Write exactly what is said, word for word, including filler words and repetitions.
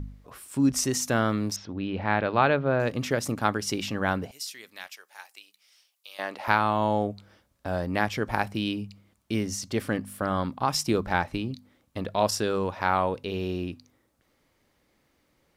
food systems. We had a lot of uh, interesting conversation around the history of naturopathy and how uh, naturopathy is different from osteopathy, and also how a